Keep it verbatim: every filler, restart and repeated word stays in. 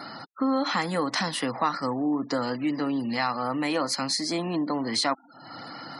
喝含有碳水化合物的运动饮料而没有长时间运动的效果。